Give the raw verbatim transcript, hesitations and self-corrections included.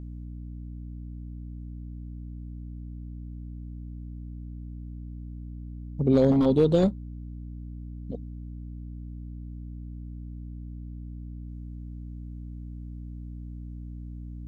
طب لو الموضوع ده